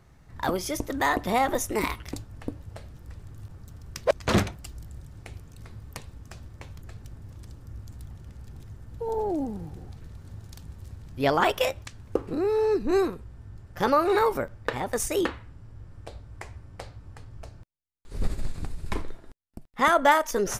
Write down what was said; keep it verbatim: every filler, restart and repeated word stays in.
I was just about to have a snack. Ooh. You like it? Mm-hmm. Come on over. Have a seat. How about some